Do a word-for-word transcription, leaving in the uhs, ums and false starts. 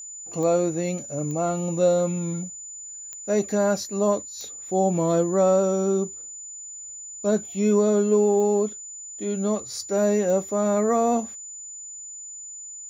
clothing among them. They cast lots for my robe. But you, O Lord, do not stay afar off.